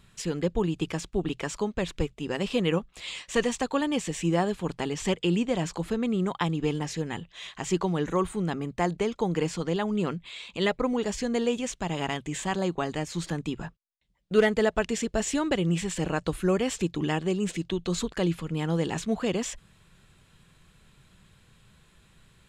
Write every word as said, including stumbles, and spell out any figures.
de políticas públicas con perspectiva de género, se destacó la necesidad de fortalecer el liderazgo femenino a nivel nacional, así como el rol fundamental del Congreso de la Unión en la promulgación de leyes para garantizar la igualdad sustantiva. Durante la participación, Berenice Cerrato Flores, titular del Instituto Sudcaliforniano de las Mujeres,